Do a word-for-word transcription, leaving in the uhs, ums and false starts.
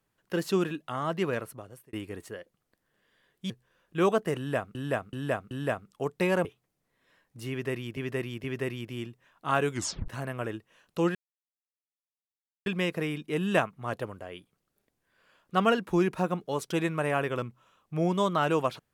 തൃശ്ശൂരിൽ ആദ്യ വൈറസ് ബാധ സ്ഥിരീകരിച്ചത്. ഈ ലോകത്തെല്ലാം എല്ലാം എല്ലാം എല്ലാം ഒട്ടേറെ ജീവിത രീതി വിധ രീതി വിധ രീതിയിൽ ആരോഗ്യ സംവിധാനങ്ങളിൽ തൊഴിൽ മേഖലയിൽ എല്ലാം മാറ്റമുണ്ടായി. നമ്മളിൽ ഭൂരിഭാഗം ഓസ്ട്രേലിയൻ മലയാളികളും മൂന്നോ നാലോ വർഷം